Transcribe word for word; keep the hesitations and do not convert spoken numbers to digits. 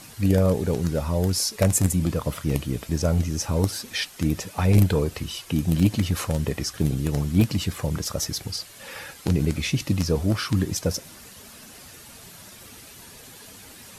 wir oder unser Haus ganz sensibel darauf reagiert. Wir sagen, dieses Haus steht eindeutig gegen jegliche Form der Diskriminierung, jegliche Form des Rassismus. Und in der Geschichte dieser Hochschule ist das